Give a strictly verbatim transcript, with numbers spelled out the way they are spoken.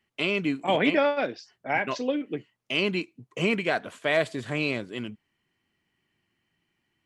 Andy. Oh, he Andy, does. Absolutely. You know, Andy, Andy got the fastest hands in the